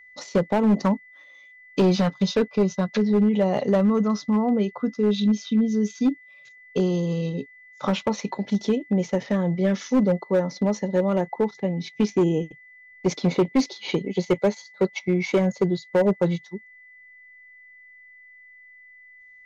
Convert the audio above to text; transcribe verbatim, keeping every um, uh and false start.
il n'y a pas longtemps. Et j'ai l'impression que c'est un peu devenu la, la mode en ce moment. Mais écoute, je m'y suis mise aussi. Et franchement, c'est compliqué, mais ça fait un bien fou. Donc ouais, en ce moment, c'est vraiment la course, la muscu, c'est, c'est ce qui me fait le plus kiffer. Je sais pas si toi, tu fais un de ces deux sports ou pas du tout.